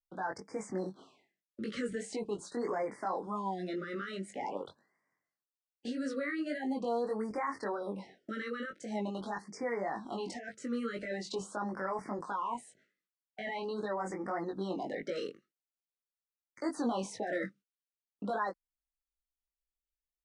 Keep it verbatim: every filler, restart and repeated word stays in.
about to kiss me, because the stupid streetlight felt wrong and my mind scattered. He was wearing it on the day the week afterward, when I went up to him in the cafeteria, and he talked to me like I was just some girl from class, and I knew there wasn't going to be another date. It's a nice sweater, but I